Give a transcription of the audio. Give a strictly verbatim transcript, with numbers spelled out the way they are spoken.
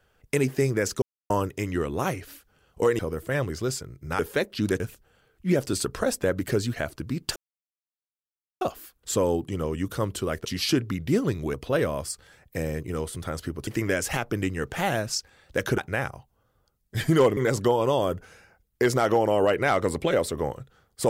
anything that's going on in your life or any other families, listen, not affect you, that you have to suppress that because you have to be tough. So, you know, you come to like, you should be dealing with playoffs. And, you know, sometimes people think that's happened in your past that could not now. You know what I mean? That's going on. It's not going on right now because the playoffs are going. So